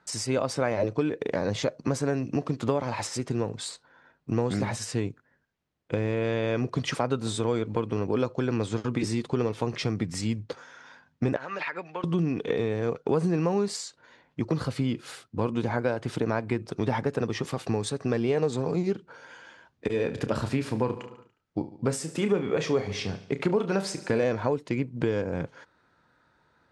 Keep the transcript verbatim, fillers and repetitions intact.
حساسية أسرع، يعني كل يعني ش... مثلا ممكن تدور على حساسية الماوس. الماوس له مم. حساسية. آه ممكن تشوف عدد الزراير برضو. أنا بقول لك كل ما الزرار بيزيد كل ما الفانكشن بتزيد. من أهم الحاجات برضو إن آه وزن الماوس يكون خفيف برضو. دي حاجة هتفرق معاك جدا، ودي حاجات أنا بشوفها في ماوسات مليانة زراير. آه بتبقى خفيفة برضو. و- بس التقيل ما بيبقاش وحش. يعني الكيبورد نفس الكلام، حاول تجيب